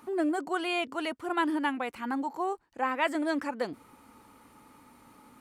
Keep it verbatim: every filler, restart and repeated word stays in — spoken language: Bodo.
आं नोंनो गले गले फोरमान होनांबाय थानांगौखौ रागा जोंनो ओंखारदों।